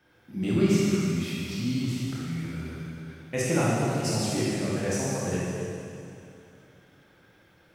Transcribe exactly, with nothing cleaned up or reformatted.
Mais oui, c'est plus subtil, c'est plus, heu Est-ce que la rencontre qui s'ensuit est plus intéressante quand elle est